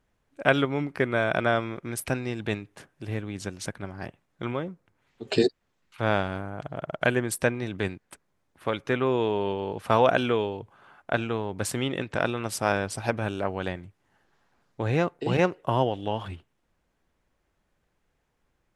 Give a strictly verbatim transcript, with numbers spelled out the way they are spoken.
قال له ممكن انا مستني البنت اللي هي لويزا اللي ساكنه معايا. المهم، اوكي. فقال لي مستني البنت. فقلت له، فهو قال له قال له بس مين انت؟ قال له انا صا- صاحبها الاولاني. وهي ايه؟ وهي اه والله.